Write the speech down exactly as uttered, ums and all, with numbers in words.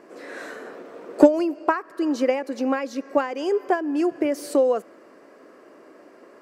Com o impacto indireto de mais de quarenta mil pessoas